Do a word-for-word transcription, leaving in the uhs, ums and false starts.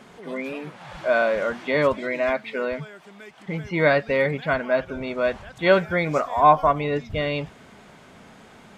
Green, uh, or Gerald Green actually. You can see right there, he's trying to mess with me, but Gerald Green went off on me this game.